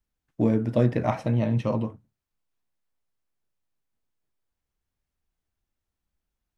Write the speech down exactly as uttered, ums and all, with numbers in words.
وبتايتل احسن يعني ان شاء الله.